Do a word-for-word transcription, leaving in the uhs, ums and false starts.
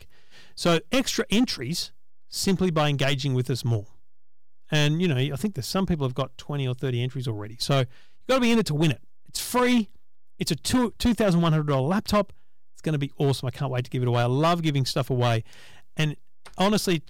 back. So extra entries simply by engaging with us more. And, you know, I think there's some people have got twenty or thirty entries already. So you've got to be in it to win it. It's free. It's a two thousand one hundred dollars laptop. It's going to be awesome. I can't wait to give it away. I love giving stuff away. And honestly,